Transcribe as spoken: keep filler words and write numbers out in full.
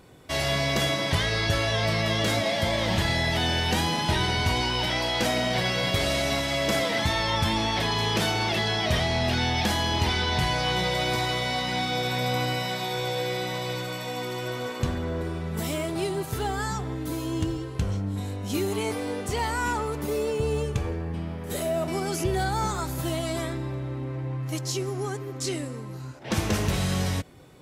You wouldn't do.